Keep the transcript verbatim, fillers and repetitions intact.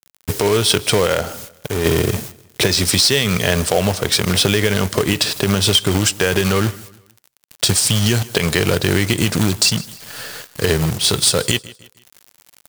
både Septoria øh, klassificeringen af en former for eksempel, så ligger den jo på et. Det man så skal huske, det er det nul til fire, den gælder. Det er jo ikke et ud af ti. Øhm, så, så et